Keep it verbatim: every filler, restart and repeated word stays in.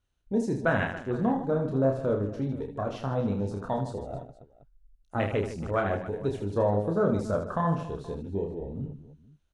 Missus Bat was not going to let her retrieve it by shining as a consoler. I hasten to add that this resolve was only subconscious in the good woman.